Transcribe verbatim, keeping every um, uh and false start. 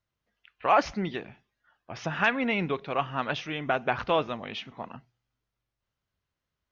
راست میگه. واسه همینه این دکترها همش روی این بدبختا آزمایش میکنن.